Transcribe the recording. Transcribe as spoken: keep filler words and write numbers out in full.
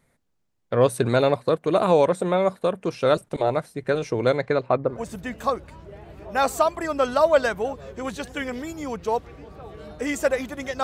راس المال انا اخترته؟ لا، هو راس المال انا اخترته، اشتغلت مع نفسي كذا شغلانه كده لحد ما was to do coke. Now somebody on the lower level who was just doing a menial job, he said that he didn't get